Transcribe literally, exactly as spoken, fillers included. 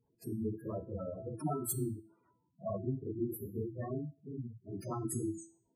to look like uh, they're trying to uh, reproduce a big bang, mm-hmm. and trying to